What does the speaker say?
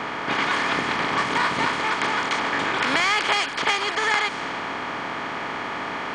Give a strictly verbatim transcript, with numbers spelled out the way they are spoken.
Man, can, can you do that again?